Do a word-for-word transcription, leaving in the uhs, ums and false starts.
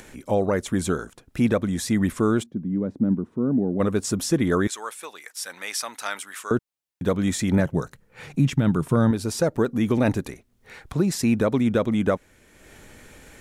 All rights reserved. P W C refers to the U S member firm or one of its subsidiaries or affiliates and may sometimes refer to the P W C network. Each member firm is a separate legal entity. Please see w w w